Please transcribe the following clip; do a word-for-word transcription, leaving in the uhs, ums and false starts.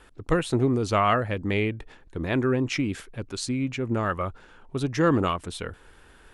The person whom the Tsar had made commander-in-chief at the siege of Narva was a German officer,